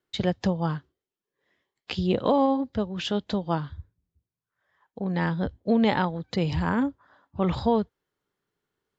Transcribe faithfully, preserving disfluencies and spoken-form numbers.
של התורה, כי יאור פירושו תורה, ונערותיה הולכות